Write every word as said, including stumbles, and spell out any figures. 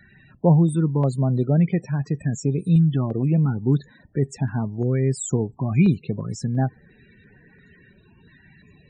با حضور بازماندگانی که تحت تاثیر این داروی مربوط به تهوع صبحگاهی که باعث نف